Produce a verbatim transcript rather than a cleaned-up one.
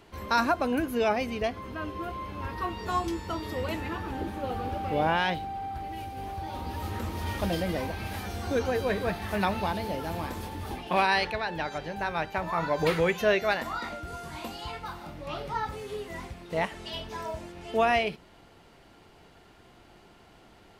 À, hấp bằng nước dừa hay gì đấy? Vâng, hấp không tôm, tôm số em mới hấp bằng nước dừa và nước bé. Wow. Con này nó nhảy ra. Ui ui ui ui, nó nóng quá nó nhảy ra ngoài. Wow, các bạn nhỏ của chúng ta vào trong phòng của bối bối chơi các bạn ạ. Thế à? Wow.